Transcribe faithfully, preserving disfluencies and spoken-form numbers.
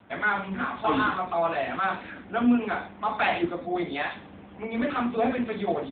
แต่มากมึงหาข้ออ้างมาตอแหลมากแล้วมึงอ่ะมาแปะอยู่กับกูอย่างเงี้ยมึงยังไม่ทำตัวให้เป็นประโยชน์